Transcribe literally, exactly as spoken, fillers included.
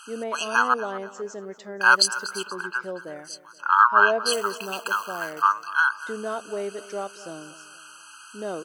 You may honor alliances and return items to people you kill there. However, it is not required. Do not wave at drop zones. Note: